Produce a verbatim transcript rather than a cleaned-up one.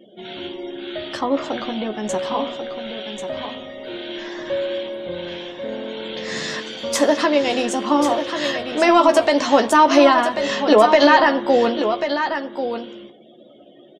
เขาคือคนคนเดียวกันจากพ่อคนคนเดียวกันจากพ่อฉันจะทำยังไงดีจ้ะพ่อไม่ว่าเขาจะเป็นโถนเจ้าพญาหรือว่าเป็นราชอังกูลหรือว่าเป็นราชอังกูล